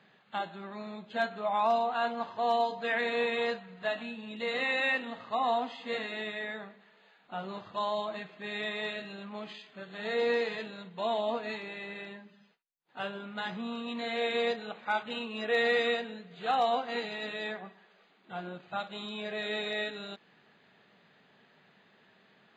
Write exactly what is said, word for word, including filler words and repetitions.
أدعوك دعاء الخاضع الذليل الخاشع الخائف المشفق البائس المهين الحقير الجائع الفقير